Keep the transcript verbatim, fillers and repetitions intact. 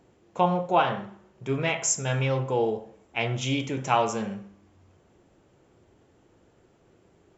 Khong Guan Dumex Mamil Gold and G two thousand